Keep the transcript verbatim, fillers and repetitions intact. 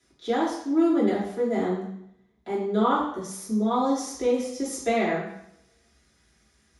just room enough for them, and not the smallest space to spare.